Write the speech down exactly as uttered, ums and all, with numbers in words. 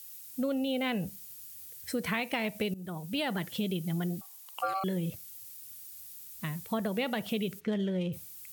นู่นนี่นั่นสุดท้ายกลายเป็นดอกเบี้ยบัตรเครดิตเนี่ยมันเลยอ่ะพอดอกเบี้ยบัตรเครดิตเกินเลย